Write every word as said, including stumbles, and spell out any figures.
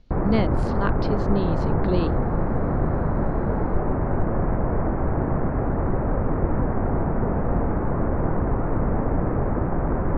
Ned slapped his knees in glee.